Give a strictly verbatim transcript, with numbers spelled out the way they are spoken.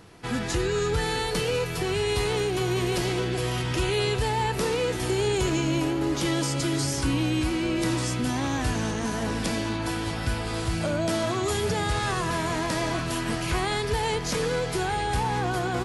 Would do anything, give everything just to see you smile. Oh, and I, I can't let you go.